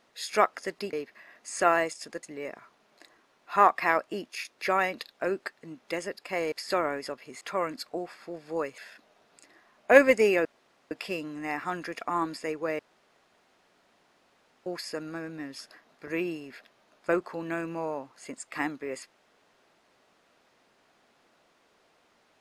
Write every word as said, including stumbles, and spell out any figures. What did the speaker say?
struck the deep sighs to the lyre. Hark how each giant oak and desert cave sorrows of his torrent's awful voice. Over thee, O King, their hundred arms they wave. Awesome murmurs breathe, vocal no more since Cambria's